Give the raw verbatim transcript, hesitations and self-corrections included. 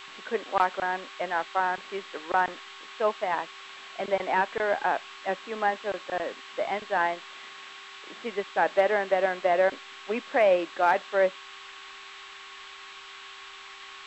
She couldn't walk around in our farm. She used to run so fast. And then after uh, a few months of the, the enzymes, she just got better and better and better. We prayed, God first,